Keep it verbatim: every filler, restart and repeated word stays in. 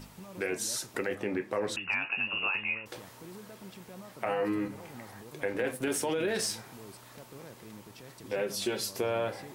that's connecting the power supply. Um, and that's, that's all it is. That's just uh,